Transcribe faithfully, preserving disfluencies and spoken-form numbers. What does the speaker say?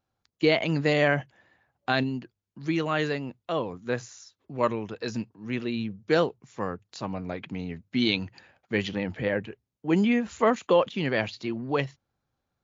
getting there and realizing, oh, this world isn't really built for someone like me being visually impaired. When you first got to university with